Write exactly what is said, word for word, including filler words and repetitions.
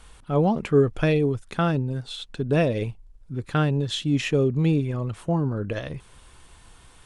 I want to repay with kindness today the kindness ye showed me on a former day.